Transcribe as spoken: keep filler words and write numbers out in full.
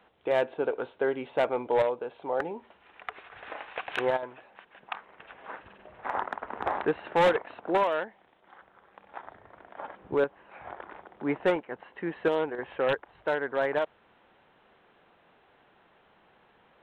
Dad said it was thirty-seven below this morning. And this Ford Explorer with, we think it's two cylinders short, started right up.